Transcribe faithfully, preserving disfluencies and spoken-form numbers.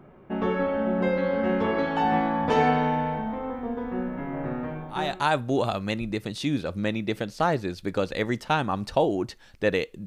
I, I've bought her many different shoes of many different sizes because every time I'm told that it